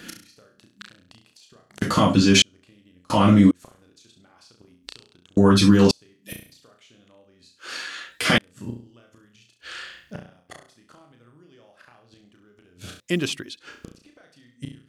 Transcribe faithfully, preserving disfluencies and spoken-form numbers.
we start to kind of deconstruct the composition of the Canadian economy, we find that it's just massively tilted towards real estate and construction and all these kind of leveraged uh, parts of the economy that are really all housing derivative industries. But to get back to your, your